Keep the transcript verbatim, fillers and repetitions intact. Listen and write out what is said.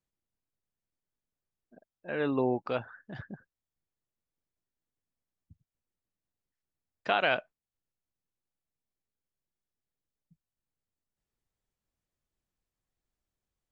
Ela é louca. Cara,